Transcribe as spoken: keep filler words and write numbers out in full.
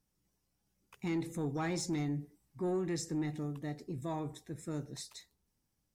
And for wise men, gold is the metal that evolved the furthest.